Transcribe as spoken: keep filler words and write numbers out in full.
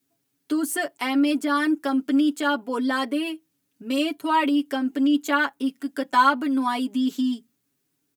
तुस Amazon company चा बोल्ला दे में थुआढ़ी कंपनी चा इक कताब नुआई दी ही